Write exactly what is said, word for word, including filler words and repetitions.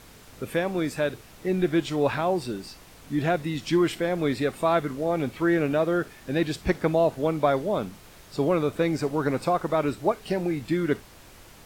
The families had individual houses. You'd have these Jewish families, you have five in one and three in another, and they just pick them off one by one. So one of the things that we're going to talk about is what can we do to